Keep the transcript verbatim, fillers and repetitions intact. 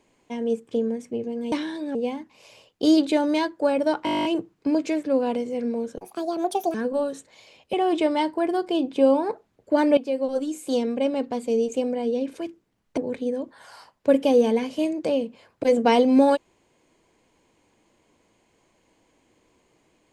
mis primos viven allá, allá. Y yo me acuerdo, hay muchos lugares hermosos, hay muchos lagos, pero yo me acuerdo que yo, cuando llegó diciembre, me pasé diciembre allá y fue tan aburrido, porque allá la gente, pues va al mall.